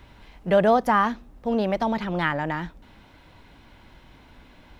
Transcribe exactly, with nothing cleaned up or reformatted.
โดโด้จ๊ะพรุ่งนี้ไม่ต้องมาทำงานแล้วนะ